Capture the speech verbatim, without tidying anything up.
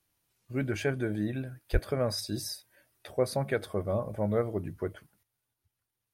Rue de Chefdeville, quatre-vingt-six, trois cent quatre-vingts Vendeuvre-du-Poitou